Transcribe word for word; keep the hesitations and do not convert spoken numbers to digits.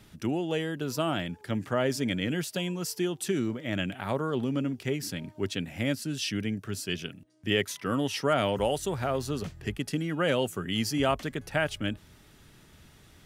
dual-layer design comprising an inner stainless steel tube and an outer aluminum casing, which enhances shooting precision. The external shroud also houses a Picatinny rail for easy optic attachment